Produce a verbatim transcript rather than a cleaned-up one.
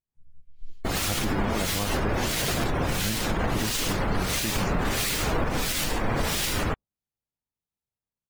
Rapidement, la brave même